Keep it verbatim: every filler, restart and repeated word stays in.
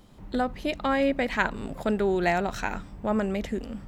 แล้วพี่อ้อยไปถามคนดูแล้วเหรอคะว่ามันไม่ถึง